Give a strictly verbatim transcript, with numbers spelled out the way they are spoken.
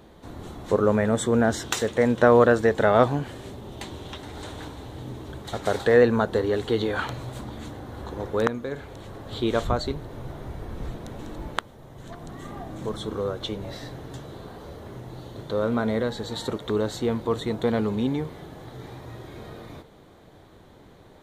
por lo menos unas setenta horas de trabajo, aparte del material que lleva. Como pueden ver, gira fácil por sus rodachines. De todas maneras, es estructura cien por ciento en aluminio.